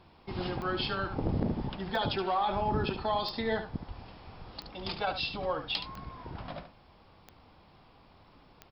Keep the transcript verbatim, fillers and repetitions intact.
in the brochure. You've got your rod holders across here, and you've got storage.